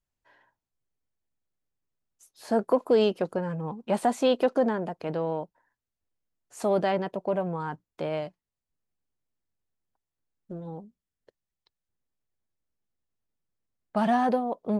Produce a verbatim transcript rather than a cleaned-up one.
すっごくいい曲なの。優しい曲なんだけど、壮大なところもあって、もう、バラード、う